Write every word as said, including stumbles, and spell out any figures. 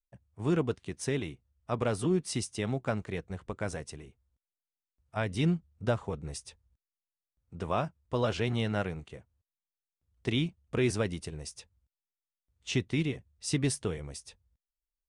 выработки целей образуют систему конкретных показателей. один. Доходность. два. Положение на рынке. три. Производительность. четыре. Себестоимость.